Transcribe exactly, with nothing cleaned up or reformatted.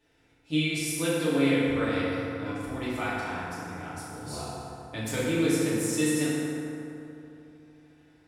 He slipped away to pray about forty-five times in the Gospels. Wow. And so he was consistent.